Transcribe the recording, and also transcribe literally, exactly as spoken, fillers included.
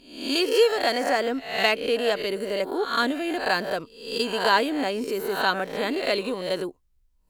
నిర్జీవ కణజాలం బ్యాక్టీరియా పెరుగుదలకు అనువైన ప్రాంతం, ఇది గాయం నయం చేసే సామర్థ్యాన్ని కలిగి ఉండదు.